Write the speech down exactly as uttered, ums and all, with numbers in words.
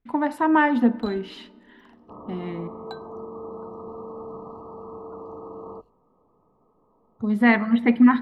conversar mais depois. É, pois é, vamos ter que marcar.